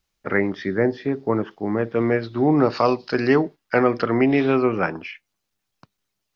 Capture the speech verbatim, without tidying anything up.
Reincidència quan es cometa més d'una falta lleu en el termini de dos anys.